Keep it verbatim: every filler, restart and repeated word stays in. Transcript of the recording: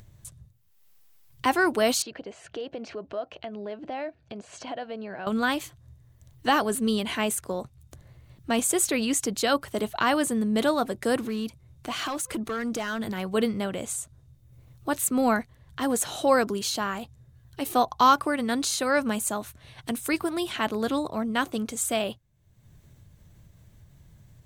Ever wish you could escape into a book and live there instead of in your own life? That was me in high school. My sister used to joke that if I was in the middle of a good read, the house could burn down and I wouldn't notice. What's more, I was horribly shy. I felt awkward and unsure of myself, and frequently had little or nothing to say.